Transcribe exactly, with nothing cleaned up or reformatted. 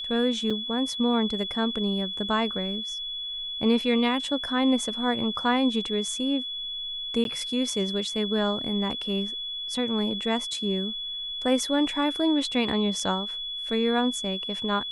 throws you once more into the company of the Bygraves, and if your natural kindness of heart inclines you to receive the excuses which they will, in that case, certainly address to you, place one trifling restraint on yourself, for your own sake, if not